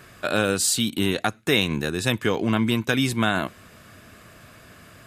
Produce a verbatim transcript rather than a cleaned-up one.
uh, si eh, attende, ad esempio un ambientalismo